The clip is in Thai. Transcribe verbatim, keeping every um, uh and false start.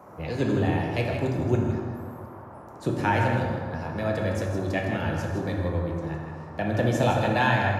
เนี่ยก็คือดูแลให้กับผู้ถือหุ้นสุดท้ายเสมอนะครับไม่ว่าจะเป็นสกูแจ็คมาหรือสกูเป็นโฮโรวิทนะแต่มันจะมีสลับกันได้ครับ